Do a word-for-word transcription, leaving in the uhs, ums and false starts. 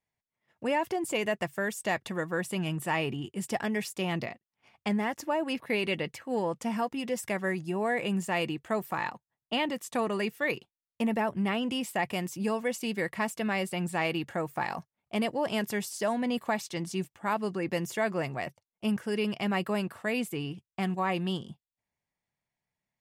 We often say that the first step to reversing anxiety is to understand it, and that's why we've created a tool to help you discover your anxiety profile, and it's totally free. In about ninety seconds, you'll receive your customized anxiety profile, and it will answer so many questions you've probably been struggling with, including, am I going crazy, and why me?